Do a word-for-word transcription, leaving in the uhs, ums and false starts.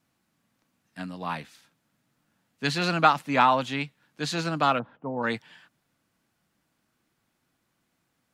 and the life. This isn't about theology. This isn't about a story.